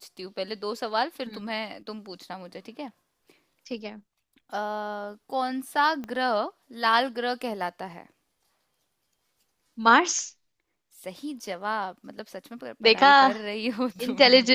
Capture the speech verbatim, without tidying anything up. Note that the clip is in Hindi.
पूछती हूँ पहले दो सवाल, फिर हम्म। तुम्हें तुम पूछना मुझे, ठीक है। ठीक है। अ, कौन सा ग्रह लाल ग्रह कहलाता है? मार्स। सही जवाब, मतलब सच में प- देखा, पढ़ाई कर रही हो तुम। इंटेलिजेंट